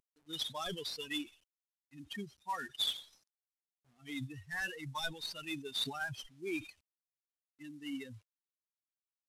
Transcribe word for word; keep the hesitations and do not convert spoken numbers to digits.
this Bible study in two parts. I had a Bible study this last week in the